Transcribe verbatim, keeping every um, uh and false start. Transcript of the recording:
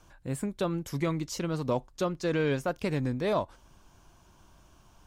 네, 승점 두 경기 치르면서 넉 점째를 쌓게 됐는데요.